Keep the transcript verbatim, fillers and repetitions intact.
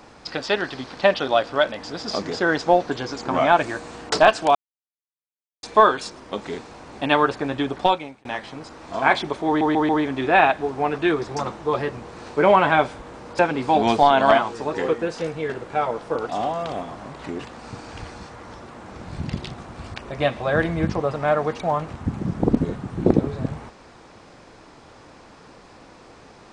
It's considered to be potentially life-threatening. So this is okay. serious voltage as it's coming right. out of here. That's why first. Okay. And then we're just going to do the plug-in connections. Oh. Actually, before we, before we even do that, what we want to do is we want to go ahead and we don't want to have seventy volts Most flying around. So let's okay. put this in here to the power first. Ah, okay. Again, polarity mutual, doesn't matter which one.